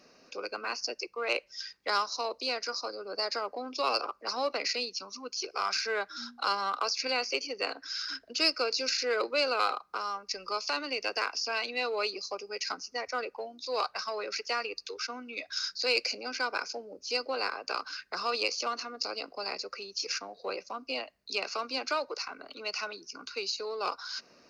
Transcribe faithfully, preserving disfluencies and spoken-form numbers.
读了个 master degree， 然后毕业之后就留在这儿工作了。然后我本身已经入籍了，是呃 Australia citizen， 这个就是为了嗯、呃、整个 family 的打算，因为我以后就会长期在这里工作，然后我又是家里的独生女，所以肯定是要把父母接过来的，然后也希望他们早点过来就可以一起生活，也方便也方便照顾他们，因为他们已经退休了。